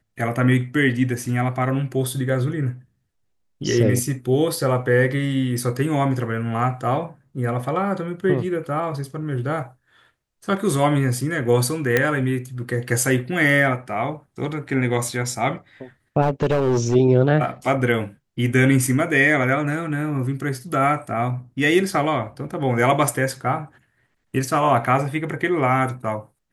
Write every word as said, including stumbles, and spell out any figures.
Ela tá meio que perdida, assim, ela para num posto de gasolina. E aí, Sei. nesse posto, ela pega e só tem homem trabalhando lá, tal. E ela fala, ah, tô meio Hum, perdida, tal, vocês podem me ajudar? Só que os homens, assim, né, gostam dela e meio, tipo, quer, quer sair com ela, tal. Todo aquele negócio já sabe. padrãozinho, né? Pa- padrão. E dando em cima dela, ela, não, não, eu vim pra estudar, tal. E aí eles falam, ó, então tá bom. Daí ela abastece o carro. E eles falam, ó, a casa fica pra aquele lado, tal.